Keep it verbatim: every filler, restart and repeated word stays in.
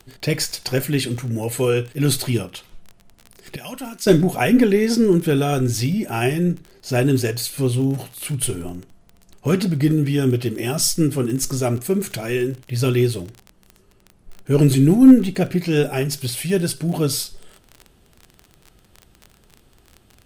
Text trefflich und humorvoll illustriert. Der Autor hat sein Buch eingelesen und wir laden Sie ein, seinem Selbstversuch zuzuhören. Heute beginnen wir mit dem ersten von insgesamt fünf Teilen dieser Lesung. Hören Sie nun die Kapitel eins bis vier des Buches